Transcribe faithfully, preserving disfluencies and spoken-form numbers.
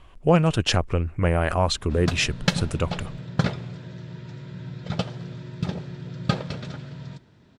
"Why not a chaplain, may I ask your ladyship?" said the doctor.